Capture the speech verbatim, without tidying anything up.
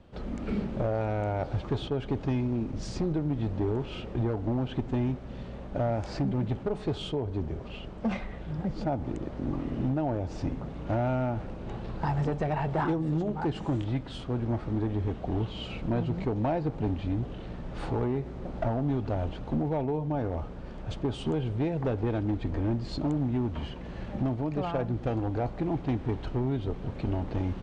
Ah, as pessoas que têm síndrome de Deus e algumas que têm a síndrome de professor de Deus. Sabe, não é assim. Ah, ah, mas é desagradável. Eu nunca demais. escondi que sou de uma família de recursos, mas uhum. o que eu mais aprendi foi a humildade como valor maior. As pessoas verdadeiramente grandes são humildes. Não vão claro. deixar de entrar no lugar porque não tem petróleo, porque não tem